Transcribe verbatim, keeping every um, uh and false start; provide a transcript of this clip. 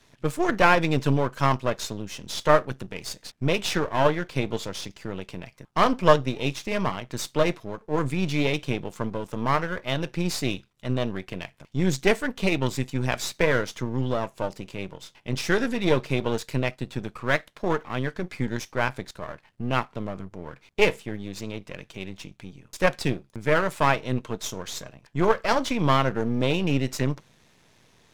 Before diving into more complex solutions, start with the basics. Make sure all your cables are securely connected. Unplug the H D M I, DisplayPort, or V G A cable from both the monitor and the P C, and then reconnect them. Use different cables if you have spares to rule out faulty cables. Ensure the video cable is connected to the correct port on your computer's graphics card, not the motherboard, if you're using a dedicated G P U. Step two. Verify input source settings. Your L G monitor may need its input